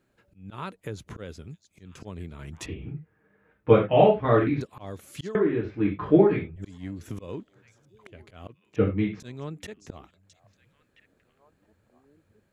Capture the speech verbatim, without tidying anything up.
not as present in twenty nineteen, but all parties are furiously courting the youth vote. Check out Jagmeet Singh on TikTok.